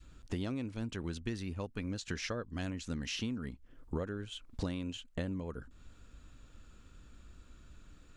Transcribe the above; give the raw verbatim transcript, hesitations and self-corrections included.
The young inventor was busy helping Mister Sharp manage the machinery, rudders, planes, and motor.